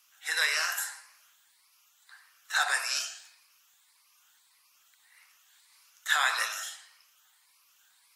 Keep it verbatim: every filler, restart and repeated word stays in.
هدایت تبری تعللی